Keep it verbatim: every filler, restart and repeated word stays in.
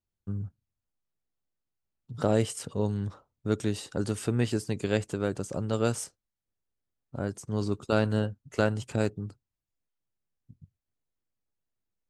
reicht, um wirklich, also für mich ist eine gerechte Welt was anderes als nur so kleine Kleinigkeiten.